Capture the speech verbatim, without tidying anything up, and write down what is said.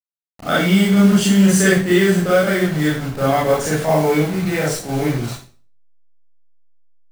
Aí eu não tinha certeza, então era eu mesmo. Então agora que você falou, eu liguei as coisas.